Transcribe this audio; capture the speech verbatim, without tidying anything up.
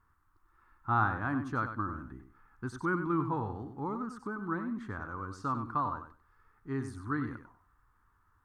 Hi, I'm Chuck Marundi. The Squim Blue Hole, or the Squim Rain Shadow as some call it, is real.